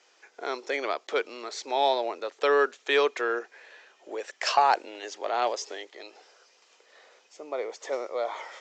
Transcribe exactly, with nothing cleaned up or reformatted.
I'm thinking about putting a smaller one, the third filter with cotton is what I was thinking. Somebody was telling, well,